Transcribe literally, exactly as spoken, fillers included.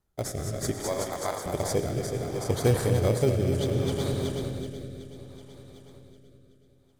situado en la parte trasera, posee generadores de luz.